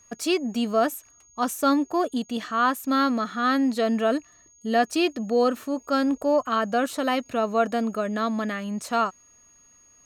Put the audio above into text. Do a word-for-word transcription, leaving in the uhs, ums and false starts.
लचित दिवस असमको इतिहासमा महान जनरल लचित बोर्फुकनको आदर्शलाई प्रवर्द्धन गर्न मनाइन्छ।